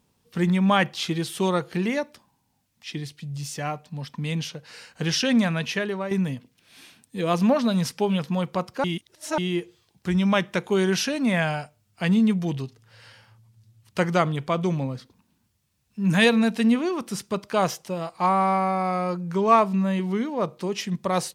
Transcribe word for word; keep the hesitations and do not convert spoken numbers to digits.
принимать через сорок лет, через пятьдесят, может меньше, решение о начале войны. И, возможно, они вспомнят мой подкаст, и, и принимать такое решение они не будут. Тогда мне подумалось. Наверное, это не вывод из подкаста, а главный вывод очень простой.